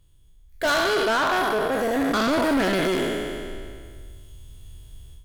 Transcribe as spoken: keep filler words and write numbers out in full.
కానీ బాబా గొప్పదనం అమోఘమైనది.